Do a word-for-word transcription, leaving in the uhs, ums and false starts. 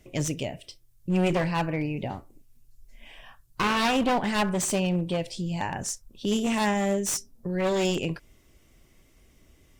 is a gift. You either have it or you don't. I don't have the same gift he has. He has really